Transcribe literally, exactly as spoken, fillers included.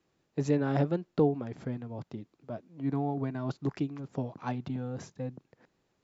as in I haven't told my friend about it but you know when I was looking for ideas then